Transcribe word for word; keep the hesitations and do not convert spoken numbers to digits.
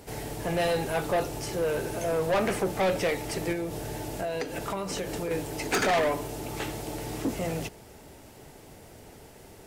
And then I've got uh, a wonderful project to do uh, a concert with Kitaro in